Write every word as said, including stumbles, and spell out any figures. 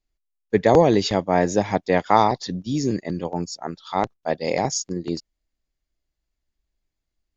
Bedauerlicherweise hat der Rat diesen Änderungsantrag bei der ersten Lesung abgelehnt.